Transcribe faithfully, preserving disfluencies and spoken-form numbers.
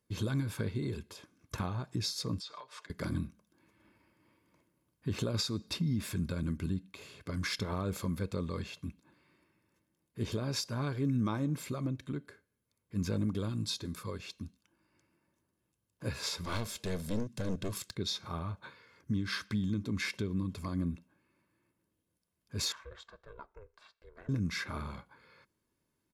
Ich lange verhehlt, da ist's uns aufgegangen. Ich las so tief in deinem Blick beim Strahl vom Wetterleuchten. Ich las darin mein flammend Glück, in seinem Glanz dem Feuchten. Es warf der Wind dein duft'ges Haar mir spielend um Stirn und Wangen. Es flüsterte lappend die Wellenschar